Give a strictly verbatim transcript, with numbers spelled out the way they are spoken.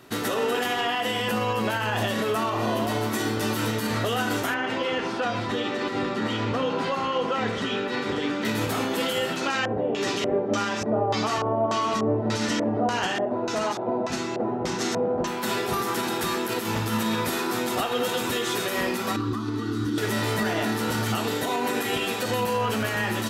Going at it all night long. Well, I'm trying to get some sleep. Remote walls are cheap. Something is my day, my song, my song. I was a fisherman, I was born beneath the border man.